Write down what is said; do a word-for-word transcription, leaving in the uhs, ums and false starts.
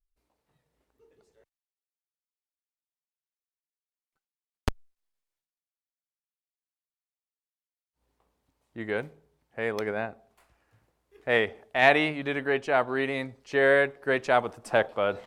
You good? Hey, look at that. Hey, Addie, you did a great job reading. Jared, great job with the tech, bud.